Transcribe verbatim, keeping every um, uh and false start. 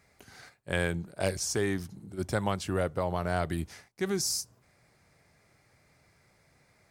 and uh, saved the ten months you were at Belmont Abbey. Give us